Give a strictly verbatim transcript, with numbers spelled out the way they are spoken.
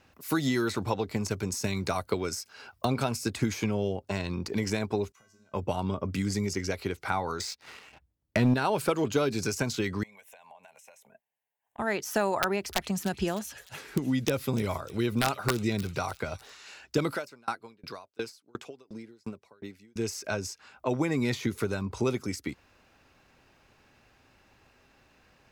For years, Republicans have been saying DACA was unconstitutional and an example of President Obama abusing his executive powers. And now a federal judge is essentially agreeing with them on that assessment. All right, so are we expecting some appeals? We definitely are. We have not heard the end of DACA. Democrats are not going to drop this. We're told that leaders in the party view this as a winning issue for them, politically speaking.